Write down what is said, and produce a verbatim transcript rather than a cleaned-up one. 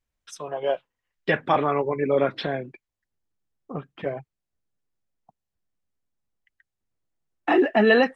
persone che, che parlano con i loro accenti. Ok. E, e le